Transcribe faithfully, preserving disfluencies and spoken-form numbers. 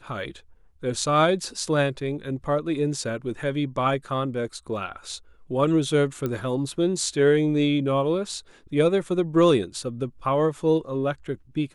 height, their sides slanting and partly inset with heavy biconvex glass, one reserved for the helmsman steering the Nautilus, the other for the brilliance of the powerful electric beacon.